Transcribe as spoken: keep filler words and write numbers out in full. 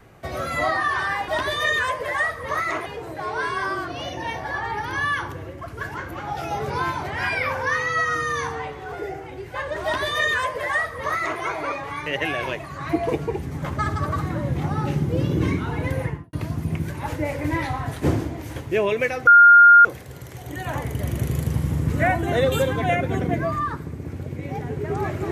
ये होल में डाल दो। उधर कटर पे कटर पे